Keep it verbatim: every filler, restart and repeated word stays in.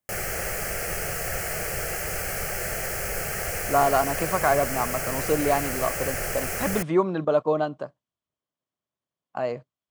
لا، لا، أنا كيفك عجبني عامةً، وصل لي يعني اللقطة اللي أنت بتتكلم بتحب الview من البلكونة أنت. أيوه.